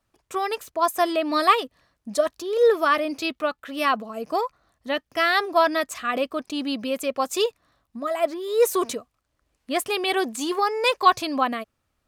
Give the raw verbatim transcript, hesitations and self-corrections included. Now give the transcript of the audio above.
Electronics पसलले मलाई जटिल वारेन्टी प्रक्रिया भएको र काम गर्न छाडेको टिभी बेचेपछि मलाई रिस उठ्यो। यसले मेरो जीवन नै कठिन बनायो।